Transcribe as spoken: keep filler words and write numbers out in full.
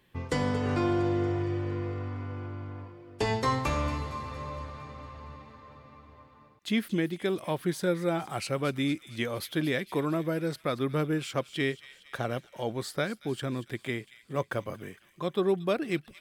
Chief medical অফিসাররা আশাবাদী যে অস্ট্রেলিয়ায় করোনা ভাইরাস প্রাদুর্ভাবের সবচেয়ে খারাপ অবস্থায় পৌঁছানো থেকে রক্ষা পাবে। গত রোববার এই